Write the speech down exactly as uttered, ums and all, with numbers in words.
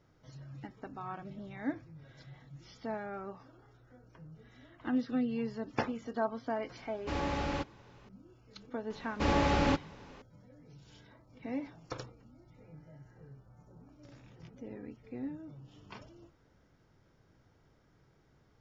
at the bottom here. So I'm just going to use a piece of double-sided tape for the time being. Okay. There we go.